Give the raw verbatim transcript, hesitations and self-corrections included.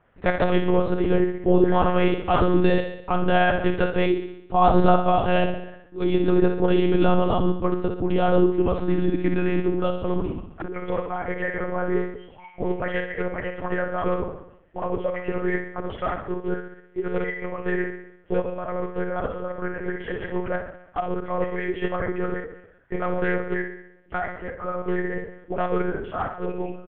கட்டமைப்பு வசதிகள் போதுமானவை, அதாவது அந்த திட்டத்தை பாதுகாப்பாக எந்த வித குறையும் இல்லாமல் அமல்படுத்தக்கூடிய அளவுக்கு வசதிகள் இருக்கின்றது என்று கூட சொல்ல முடியும். உணவு சாப்பிடுவதும்